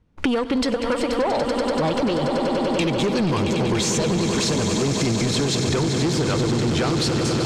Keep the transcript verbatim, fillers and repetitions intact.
Be open to the perfect role, like me. In a given month, over seventy percent of LinkedIn users don't visit other leading job sites.